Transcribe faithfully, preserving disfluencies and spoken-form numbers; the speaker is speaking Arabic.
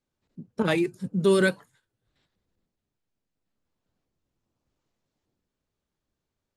طيب دورك.